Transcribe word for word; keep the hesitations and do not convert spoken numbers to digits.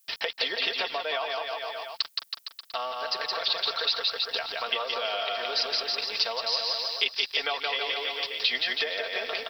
Hey, do your kids have Monday off? Uh, that's a good question for Chris. Chris, Chris, yeah. My love, uh, if you're listening, can you tell us? It, it, M L K Junior Day, I think.